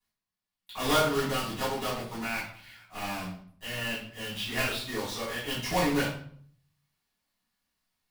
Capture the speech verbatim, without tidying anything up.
eleven rebounds, a double-double for Mac, um, and, and she had a steal. So in twenty minutes.